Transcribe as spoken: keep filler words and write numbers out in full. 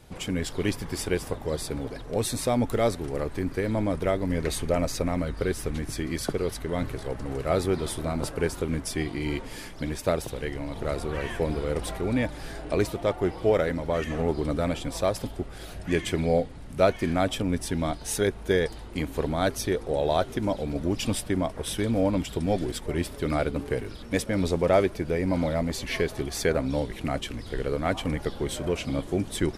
Učine iskoristiti sredstva koja se nude. Osim samog razgovora o tim temama, drago mi je da su danas sa nama i predstavnici iz Hrvatske banke za obnovu i razvoj, da su danas predstavnici i Ministarstva regionalnog razvoja i fondova Europske unije, ali isto tako i Pora ima važnu ulogu na današnjem sastanku gdje ćemo dati načelnicima sve te informacije o alatima, o mogućnostima, o svemu onom što mogu iskoristiti u narednom periodu. Ne smijemo zaboraviti da imamo, ja mislim, šest ili sedam novih načelnika i gradonačelnika koji su došli na funkciju